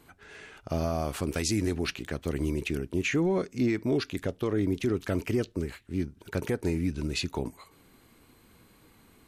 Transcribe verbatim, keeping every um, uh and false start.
фантазийные мушки, которые не имитируют ничего, и мушки, которые имитируют конкретных вид, конкретные виды насекомых.